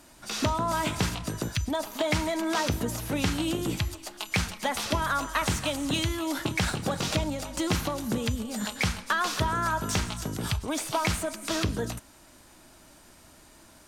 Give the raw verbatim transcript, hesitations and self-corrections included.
Boy, nothing in life is free. That's why I'm asking you, what can you do for me? I've got responsibility.